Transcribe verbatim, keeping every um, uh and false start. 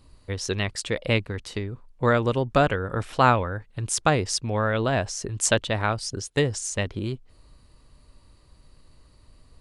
There's an extra egg or two, or a little butter or flour and spice more or less in such a house as this, said he.